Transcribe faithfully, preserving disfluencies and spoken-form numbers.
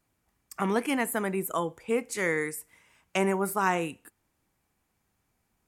I'm looking at some of these old pictures, and it was like,